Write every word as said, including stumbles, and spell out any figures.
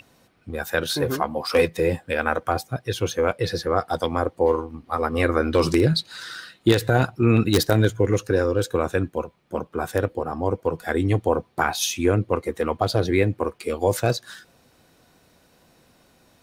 de hacerse uh-huh. famosete, de ganar pasta, eso se va, ese se va a tomar por a la mierda en dos días. Y, está, y están después los creadores que lo hacen por, por placer, por amor, por cariño, por pasión, porque te lo pasas bien, porque gozas.